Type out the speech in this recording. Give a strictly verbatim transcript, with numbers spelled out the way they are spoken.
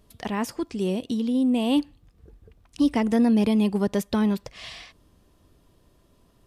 разход ли е или не е и как да намеря неговата стойност.